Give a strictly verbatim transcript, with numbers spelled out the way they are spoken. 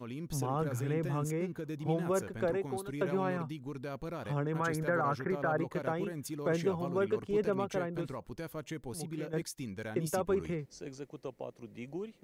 Olimp să lucrează intens încă de dimineață pentru construirea unor diguri de apărare. Acestea vor ajuta la blocarea curenților și a valurilor puternice pentru a putea face posibilă extinderea nisipului. Se execută patru diguri.